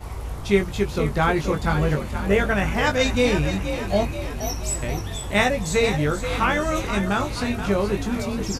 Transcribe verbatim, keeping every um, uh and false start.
championship, so died a short time later. They are going to have a game on, okay, at Xavier. Hiram and Mount Saint Joe, the two teams who